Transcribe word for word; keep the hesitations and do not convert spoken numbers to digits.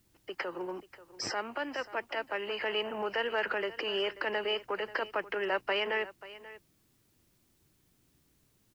சம்பந்தப்பட்ட பள்ளிகளின் முதல்வர்களுக்கு ஏற்கனவே கொடுக்கப்பட்டுள்ள பயனள்